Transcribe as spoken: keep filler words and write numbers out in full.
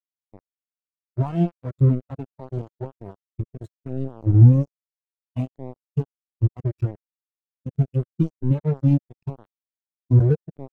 One or two other part of workout, you can stay on knees, ankle, hip, and other joints, because your feet never leave the top. Elliptical